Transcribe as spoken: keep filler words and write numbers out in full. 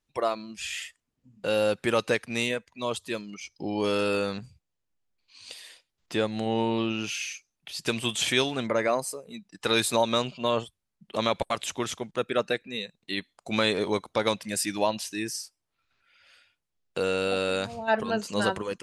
Comprámos a pirotecnia porque nós temos o uh, temos temos o desfile em Bragança e, e tradicionalmente nós a maior parte dos cursos compra pirotecnia e como é- o apagão tinha sido antes disso, uh, Não há pronto, nós armazenado.